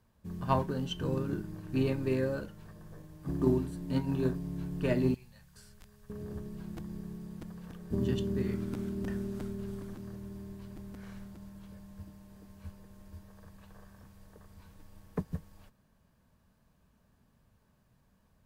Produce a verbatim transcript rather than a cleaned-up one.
How to install VMware tools in your Kali Linux. Just wait.